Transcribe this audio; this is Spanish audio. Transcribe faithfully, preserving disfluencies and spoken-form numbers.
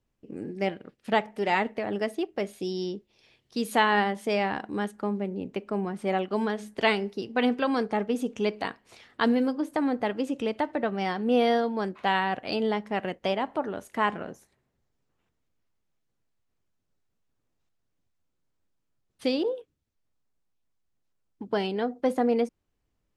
de fracturarte o algo así, pues sí, quizás sea más conveniente como hacer algo más tranqui. Por ejemplo, montar bicicleta. A mí me gusta montar bicicleta, pero me da miedo montar en la carretera por los carros. ¿Sí? Bueno, pues también es.